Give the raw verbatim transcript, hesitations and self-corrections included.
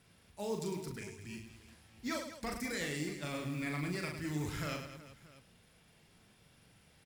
Adult Baby. Io partirei uh, nella maniera più uh,